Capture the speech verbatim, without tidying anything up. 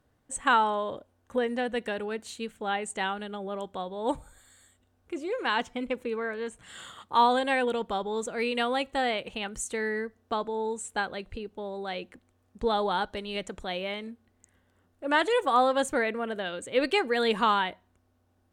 how Glinda the Good Witch, she flies down in a little bubble. Could you imagine if we were just all in our little bubbles? Or, you know, like the hamster bubbles that like people like blow up and you get to play in? Imagine if all of us were in one of those. It would get really hot.